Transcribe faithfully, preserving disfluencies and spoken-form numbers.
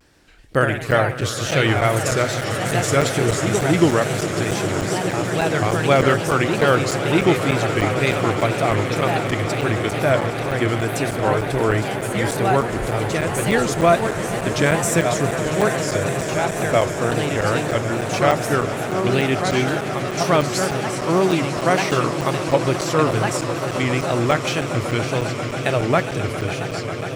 Burning Car, just to show you how incestuous, incestuous legal representation is. Of leather, uh, leather burning carrots. Legal fees are being paid for by Donald Trump. I think it's a pretty good bet, given that Tim Torratore used to work with Donald Trump. But here's what the Jan six report says about Burning Carrot under the chapter related to Trump's early pressure on public servants, meaning election officials and elected officials.